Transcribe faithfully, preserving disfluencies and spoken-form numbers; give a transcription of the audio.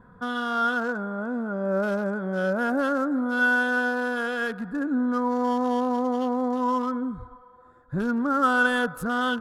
دلون المارة